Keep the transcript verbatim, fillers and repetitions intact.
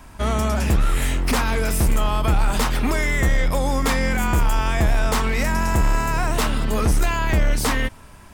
Когда снова мы умираем, я узнаю.